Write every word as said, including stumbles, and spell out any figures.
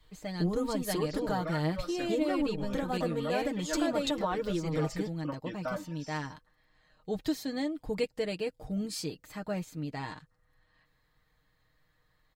오르반 소트가가 피해를 입은 고객을 니체이마차 வாழ்வையும் 제공한다고 밝혔습니다. 옵투스는 고객들에게 공식 사과했습니다.